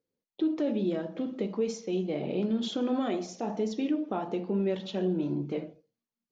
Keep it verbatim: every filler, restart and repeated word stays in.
Tuttavia tutte queste idee non sono mai state sviluppate commercialmente.